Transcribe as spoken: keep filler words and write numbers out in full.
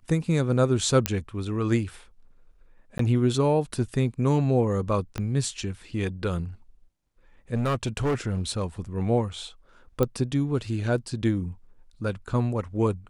Thinking of another subject was a relief, and he resolved to think no more about the mischief he had done, and not to torture himself with remorse, but to do what he had to do, let come what would.